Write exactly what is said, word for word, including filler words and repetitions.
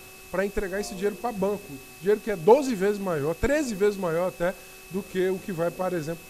para entregar esse dinheiro para banco. Dinheiro que é doze vezes maior, treze vezes maior até, do que o que vai, por exemplo,